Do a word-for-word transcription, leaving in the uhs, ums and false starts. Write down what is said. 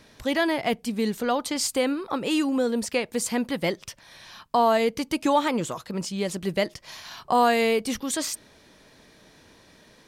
britterne, at de ville få lov til at stemme om E U-medlemskab, hvis han blev valgt. Og det, det gjorde han jo så, kan man sige, altså blev valgt. Og øh, de skulle så